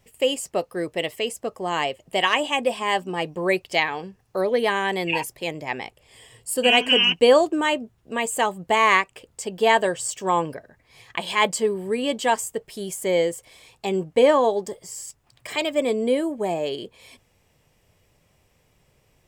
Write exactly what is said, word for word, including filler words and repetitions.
Facebook group and a Facebook Live that I had to have my breakdown early on in yeah. this pandemic so that mm-hmm. I could build my myself back together stronger. I had to readjust the pieces and build kind of in a new way.